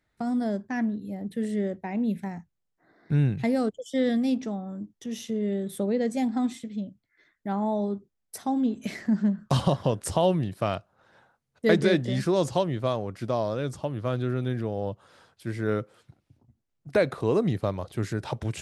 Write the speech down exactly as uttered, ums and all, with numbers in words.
方的大米，就是白米饭，嗯，还有就是那种就是所谓的健康食品，然后糙米，哦，糙米饭。哎，对对，你对对，说到糙米饭，我知道那个糙米饭就是那种就是带壳的米饭嘛，就是它不去